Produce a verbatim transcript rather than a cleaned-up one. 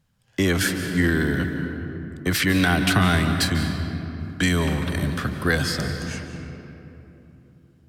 if you're if you're not trying to build and progress something.